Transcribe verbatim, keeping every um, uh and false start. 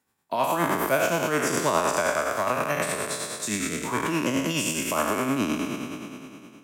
offering professional grade supplies backed by product experts so you can quickly and easily find what you need.